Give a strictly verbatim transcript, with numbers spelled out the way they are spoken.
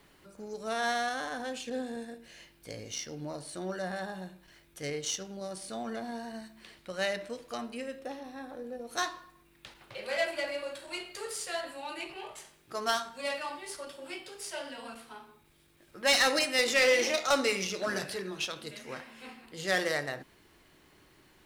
Courage, tes chauds-mois sont là, tes chauds-mois sont là, prêts pour quand Dieu parlera. Et voilà, vous l'avez retrouvé toute seule, vous vous rendez compte? Comment? Vous l'avez en plus retrouvé toute seule, le refrain. Ben, ah oui, mais je, je, oh, mais je, on l'a tellement chanté de fois. J'allais à la...